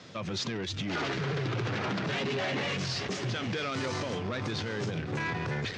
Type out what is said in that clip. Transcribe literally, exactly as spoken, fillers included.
Office nearest you. ninety-nine X. I'm dead on your phone right this very minute.